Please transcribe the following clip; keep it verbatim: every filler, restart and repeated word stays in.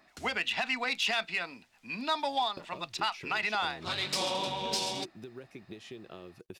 Wibbage heavyweight champion, number one from the top ninety-nine. The recognition of